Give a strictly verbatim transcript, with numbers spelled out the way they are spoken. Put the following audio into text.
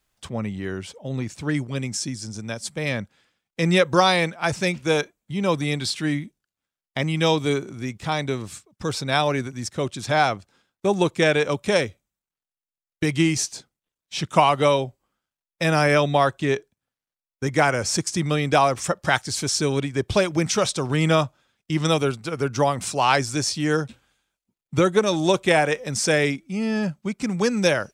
twenty years, only three winning seasons in that span. And yet, Brian, I think that you know the industry and you know the the kind of personality that these coaches have. They'll look at it, okay, Big East, Chicago, N I L market. They got a sixty million dollars practice facility. They play at Wintrust Arena, even though they're, they're drawing flies this year. They're going to look at it and say, yeah, we can win there.